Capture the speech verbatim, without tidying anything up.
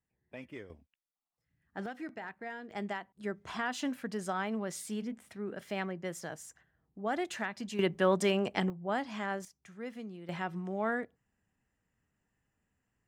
Thank you. I love your background and that your passion for design was seeded through a family business. What attracted you to building, and what has driven you to have more